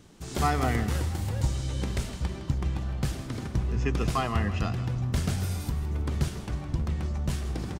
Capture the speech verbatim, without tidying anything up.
Five iron. Let's hit the five iron shot.